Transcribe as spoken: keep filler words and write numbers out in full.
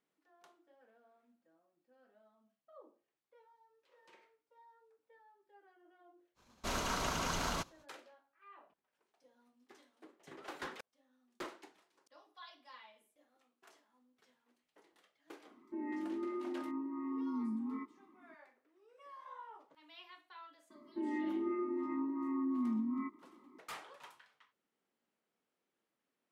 Dum da dum dum da dum. Oh, dum dum dum dum da da dum. Ow! Dum dum dum dum. Don't fight, guys. Dum dum dum. No, Stormtrooper. No! I may have found a solution.